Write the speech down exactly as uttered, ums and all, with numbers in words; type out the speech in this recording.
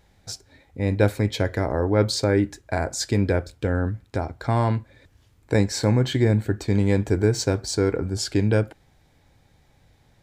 And definitely check out our website at skin depth derm dot com. Thanks so much again for tuning in to this episode of the Skin Depth